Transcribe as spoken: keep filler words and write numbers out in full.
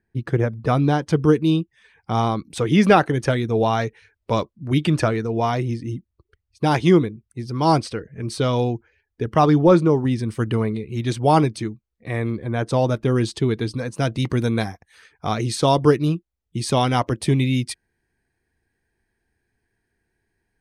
He could have done that to Brittany. Um, so he's not going to tell you the why, but we can tell you the why. He's he, he's not human. He's a monster. And so there probably was no reason for doing it. He just wanted to. And and that's all that there is to it. There's no, it's not deeper than that. Uh, he saw Brittany. He saw an opportunity to